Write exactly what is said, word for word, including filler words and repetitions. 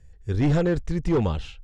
রিহানের তৃতীয় মাস।